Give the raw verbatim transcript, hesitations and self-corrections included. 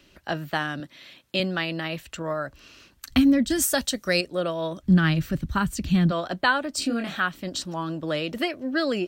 of them in my knife drawer. And they're just such a great little knife with a plastic handle, about a two and a half inch long blade that really